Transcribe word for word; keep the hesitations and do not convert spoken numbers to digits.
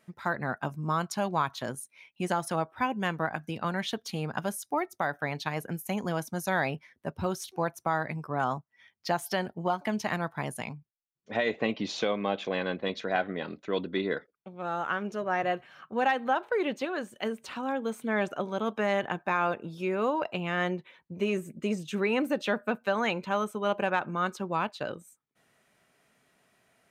partner of Monto Watches. He's also a proud member of the ownership team of a sports bar franchise in Saint Louis, Missouri, the Post Sports Bar and Grill. Justin, welcome to Enterprising. Hey, thank you so much, Lana, and thanks for having me. I'm thrilled to be here. Well, I'm delighted. What I'd love for you to do is, is tell our listeners a little bit about you and these, these dreams that you're fulfilling. Tell us a little bit about Monto Watches.